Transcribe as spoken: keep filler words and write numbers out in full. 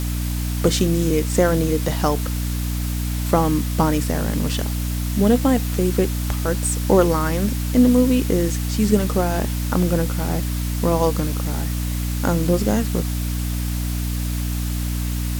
but she needed, Sarah needed the help from Bonnie, Sarah, and Rochelle. One of my favorite parts or lines in the movie is, she's gonna cry, I'm gonna cry, we're all gonna cry. Um, those guys were